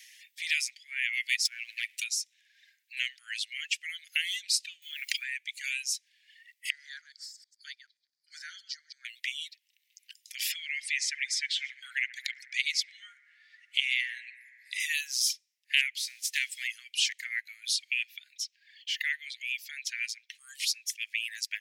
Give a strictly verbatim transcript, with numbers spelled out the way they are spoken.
if he doesn't play, obviously I don't like this number as much, but I'm, I am still willing to play it because in like without Joel Embiid, the Philadelphia seventy-sixers are going to pick up the pace more, and his absence definitely helps Chicago's offense. Chicago's offense has improved since LaVine has been